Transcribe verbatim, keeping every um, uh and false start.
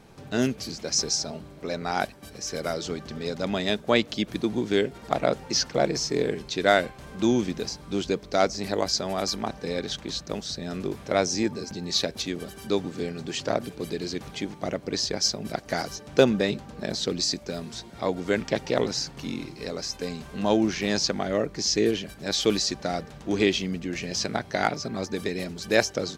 antes da sessão plenária, será às oito e meia da manhã, com a equipe do governo, para esclarecer, tirar dúvidas dos deputados em relação às matérias que estão sendo trazidas de iniciativa do governo do Estado, do Poder Executivo, para apreciação da Casa. Também, né, solicitamos ao governo que aquelas que elas têm uma urgência maior, que seja, né, solicitado o regime de urgência na Casa. Nós deveremos, destas